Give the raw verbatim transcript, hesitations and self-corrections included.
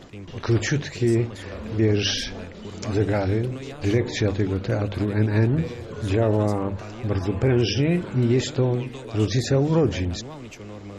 króciutki wiersz Zegary. Dyrekcja tego teatru N N działa bardzo prężnie i jest to rodzica urodzin.